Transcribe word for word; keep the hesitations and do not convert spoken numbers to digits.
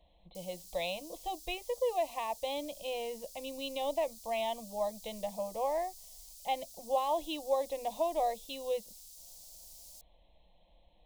to his brain. So basically what happened is, I mean, we know that Bran warged into Hodor, and while he warged into Hodor, he was